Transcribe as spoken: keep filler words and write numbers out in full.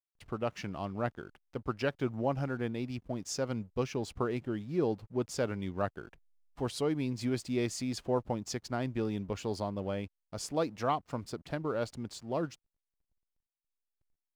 production on record. The projected one hundred eighty point seven bushels per acre yield would set a new record. For soybeans, U S D A sees four point six nine billion bushels on the way, a slight drop from September estimates largely